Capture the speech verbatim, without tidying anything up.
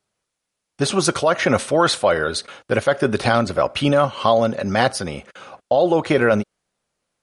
This was a collection of forest fires that affected the towns of Alpena, Holland, and Mazzini, all located on the